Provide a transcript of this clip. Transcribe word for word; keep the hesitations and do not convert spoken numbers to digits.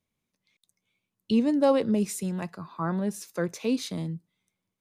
Even though it may seem like a harmless flirtation,